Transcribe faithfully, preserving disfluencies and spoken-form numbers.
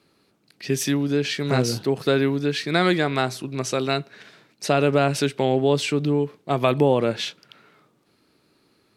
کسی بودش که مس دختری بودش که نمیگم مسعود مثلا سر بحثش با ما باز شد و اول با آرش